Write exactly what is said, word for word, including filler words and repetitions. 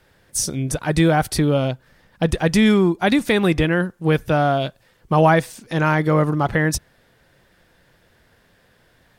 And I do have to, uh, I, I do, I do family dinner with uh, my wife, and I go over to my parents.